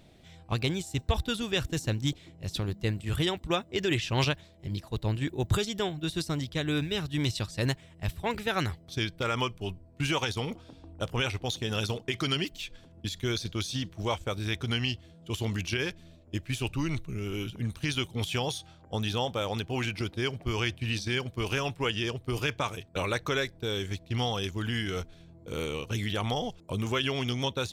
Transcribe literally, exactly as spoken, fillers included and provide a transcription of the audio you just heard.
organise ses portes ouvertes samedi sur le thème du réemploi et de l'échange. Un micro tendu au président de ce syndicat, le maire du Mets-sur-Seine, Franck Vernin. C'est à la mode pour plusieurs raisons. La première, je pense qu'il y a une raison économique, puisque c'est aussi pouvoir faire des économies sur son budget. Et puis surtout une, euh, une prise de conscience en disant bah, on n'est pas obligé de jeter, on peut réutiliser, on peut réemployer, on peut réparer. Alors la collecte effectivement évolue euh, euh, régulièrement. Alors, nous voyons une augmentation